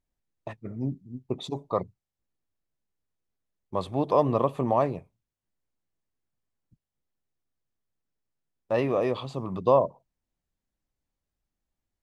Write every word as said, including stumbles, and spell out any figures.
احنا بن- بننتج سكر. مظبوط، اه، من الرف المعين. ايوه ايوه، حسب البضاعه.